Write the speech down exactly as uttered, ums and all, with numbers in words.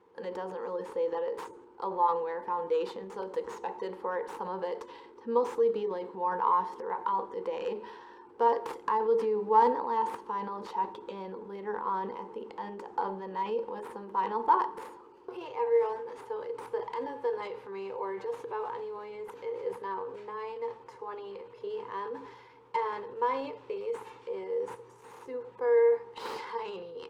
and it doesn't really say that it's a long wear foundation, so it's expected for it, some of it to mostly be like worn off throughout the day. But I will do one last final check-in later on at the end of the night with some final thoughts. Okay everyone, so it's the end of the night for me, or just about anyways. It is now nine twenty p m and my face is super shiny.